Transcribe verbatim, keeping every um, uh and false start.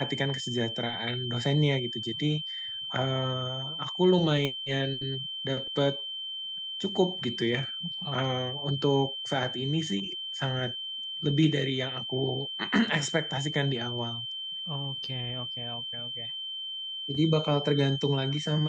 memperhatikan kesejahteraan dosennya gitu. Jadi uh, aku lumayan dapat cukup gitu ya. Uh, untuk saat ini sih sangat lebih dari yang aku ekspektasikan di awal. Oke, oke, oke, oke. Jadi bakal tergantung lagi sama